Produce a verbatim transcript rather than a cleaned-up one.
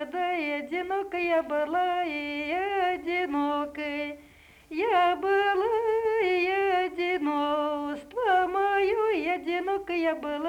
Да и одинокой я была, и одинокой я была, и одиночество мое, и одинокой я была.